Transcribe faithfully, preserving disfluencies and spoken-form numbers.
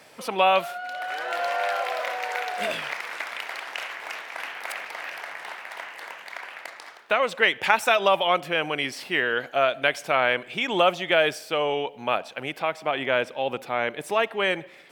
Some love. That was great. Pass that love on to him when he's here uh, next time. He loves you guys so much. I mean, he talks about you guys all the time. It's like when